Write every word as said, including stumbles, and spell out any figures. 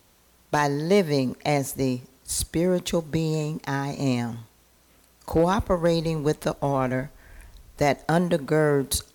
by living as the spiritual being I am, cooperating with the order that undergirds